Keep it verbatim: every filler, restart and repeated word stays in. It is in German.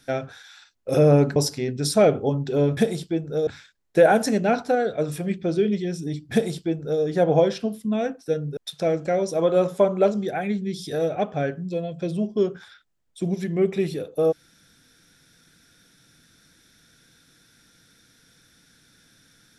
äh, ausgehen. Deshalb, und äh, ich bin äh, der einzige Nachteil, also für mich persönlich ist, ich, ich bin, äh, ich habe Heuschnupfen halt, dann äh, total Chaos, aber davon lasse ich mich eigentlich nicht äh, abhalten, sondern versuche so gut wie möglich äh,